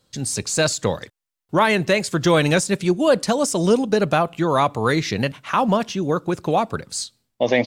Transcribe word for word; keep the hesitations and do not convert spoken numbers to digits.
success story. Ryan, thanks for joining us. And if you would, tell us a little bit about your operation and how much you work with cooperatives. Well, thanks